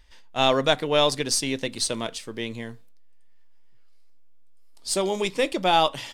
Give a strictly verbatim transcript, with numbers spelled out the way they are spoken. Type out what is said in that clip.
Uh, Rebecca Wells, good to see you. Thank you so much for being here. So when we think about